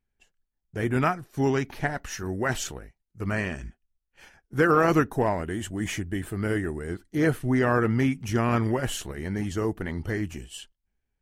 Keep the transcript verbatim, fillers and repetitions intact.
They do not fully capture Wesley, the man. There are other qualities we should be familiar with if we are to meet John Wesley in these opening pages.